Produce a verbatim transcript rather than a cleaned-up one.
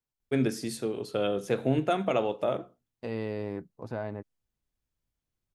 Indeciso, o sea, se juntan para votar. Eh, o sea, en el,